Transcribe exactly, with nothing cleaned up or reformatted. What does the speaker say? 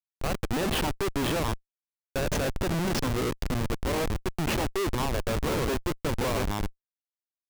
Mais elle chantait déjà. Ça, ça a terminé son, son record. C'est une chanteuse, hein, on va pas voir, on va essayer de savoir. Hein.